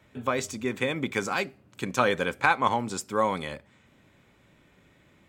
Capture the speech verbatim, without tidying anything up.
advice to give him? Because I can tell you that if Pat Mahomes is throwing it,